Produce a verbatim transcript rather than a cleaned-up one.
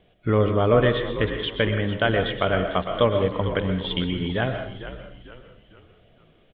Los valores experimentales para el factor de comprensibilidad